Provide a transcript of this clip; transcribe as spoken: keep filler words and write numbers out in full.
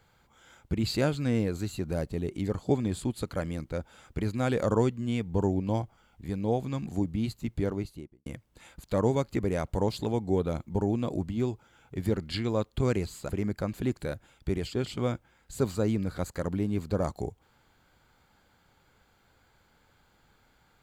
Присяжные заседатели и Верховный суд Сакрамента признали Родни Бруно виновным в убийстве первой степени. второго октября прошлого года Бруно убил Вирджило Торреса во время конфликта, перешедшего со взаимных оскорблений в драку.